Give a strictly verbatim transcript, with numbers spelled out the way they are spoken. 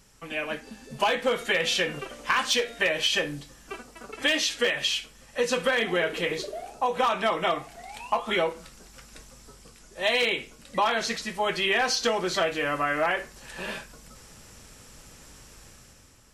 there, like viperfish and hatchetfish and fish fish. It's a very rare case. Oh god, no, no. Up we go. Hey, Mario sixty-four D S stole this idea, am I right?